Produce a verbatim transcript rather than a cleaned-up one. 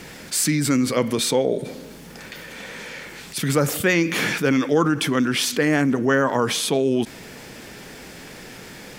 seasons of the soul. It's because I think that in order to understand where our souls